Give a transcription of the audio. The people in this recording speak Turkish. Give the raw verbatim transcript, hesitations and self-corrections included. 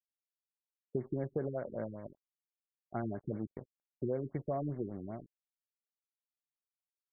Peki mesela eee Aynen, tabii ki. Sigara falan izledin mi?